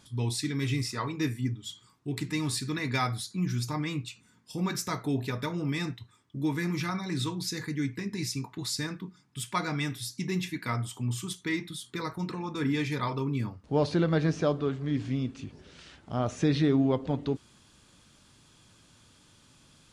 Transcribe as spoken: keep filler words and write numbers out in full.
do auxílio emergencial indevidos ou que tenham sido negados injustamente, Roma destacou que, até o momento, o governo já analisou cerca de oitenta e cinco por cento dos pagamentos identificados como suspeitos pela Controladoria Geral da União. O auxílio emergencial dois mil e vinte, a C G U apontou